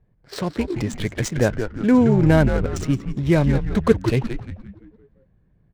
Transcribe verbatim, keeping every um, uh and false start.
Shopping district ꯑꯁꯤꯗ ꯂꯨ-ꯅꯥꯟꯗꯕ ꯑꯁꯤ ꯌꯥꯝꯅ ꯇꯨꯀꯠꯆꯩ꯫